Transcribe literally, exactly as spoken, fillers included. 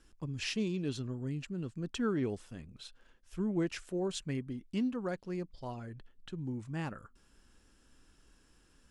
A machine is an arrangement of material things through which force may be indirectly applied to move matter.